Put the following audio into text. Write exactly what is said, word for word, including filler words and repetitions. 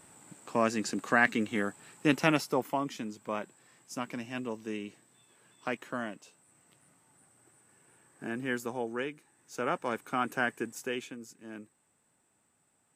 causing some cracking here. The antenna still functions, but it's not going to handle the high current. And here's the whole rig set up. I've contacted stations in